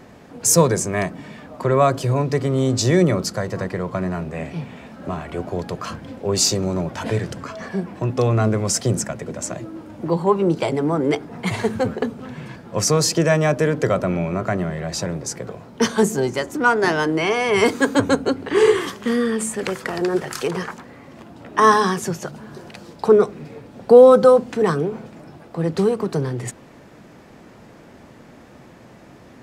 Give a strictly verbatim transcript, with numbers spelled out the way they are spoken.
そうですね。これは基本的に自由にお使いいただけるお金なんで、まあ旅行とか美味しいものを食べるとか本当何でも好きに使ってください。ご褒美みたいなもんね。お葬式代に充てるって方も中にはいらっしゃるんですけど。それじゃつまんないわね。ああ、それからなんだっけな。ああ、そうそう、この合同プラン、これどういうことなんですか？